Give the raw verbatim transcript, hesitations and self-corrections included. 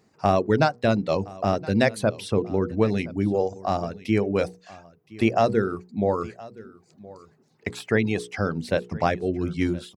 Uh, we're not done, though. Uh, the next episode, Lord willing, we will uh, deal with the other more extraneous terms that the Bible will use